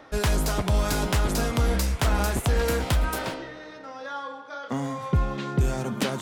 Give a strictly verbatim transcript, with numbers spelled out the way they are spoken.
С тобой однажды мы вместе.